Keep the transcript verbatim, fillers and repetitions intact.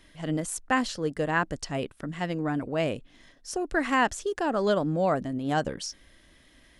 had an especially good appetite from having run away, so perhaps he got a little more than the others.